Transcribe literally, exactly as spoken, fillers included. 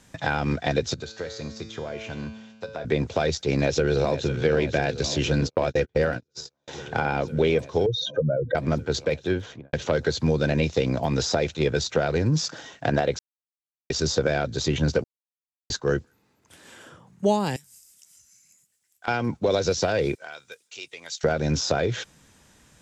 um, and it's a distressing situation that they've been placed in as a result of very bad decisions by their parents. Uh, we, of course, from a government perspective, you know, focus more than anything on the safety of Australians, and that is the basis of our decisions that this group. Why? Um, well, as I say, uh, the, keeping Australians safe